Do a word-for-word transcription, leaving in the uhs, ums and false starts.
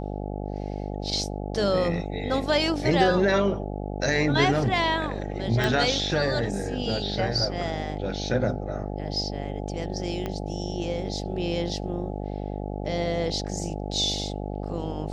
Estou. Não veio o verão. Ainda não. Ainda não é não. verão, mas, mas já, já veio cheira, o calorzinho. Já cheira, já cheira. Já cheira a verão. Já cheira. Tivemos aí uns dias mesmo uh, esquisitos, com